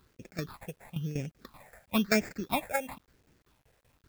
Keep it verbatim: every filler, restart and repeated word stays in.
als Text hier. Und was die auch an